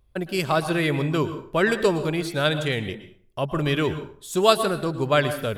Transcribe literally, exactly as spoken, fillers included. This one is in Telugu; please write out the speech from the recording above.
కి హాజరయ్యే ముందు పళ్ళు తోముకుని స్నానం చేయండి, అప్పుడు మీరు సువాసనతో గుబాళిస్తారు.